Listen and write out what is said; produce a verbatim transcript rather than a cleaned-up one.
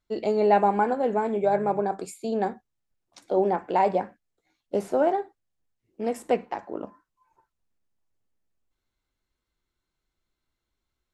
en el lavamanos del baño yo armaba una piscina o una playa. Eso era un espectáculo.